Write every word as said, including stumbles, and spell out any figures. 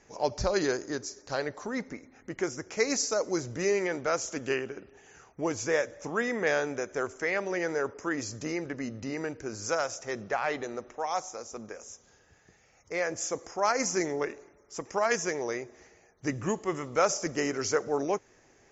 I'll tell you, it's kind of creepy, because the case that was being investigated was that three men that their family and their priest deemed to be demon-possessed had died in the process of this. And surprisingly, surprisingly, the group of investigators that were looking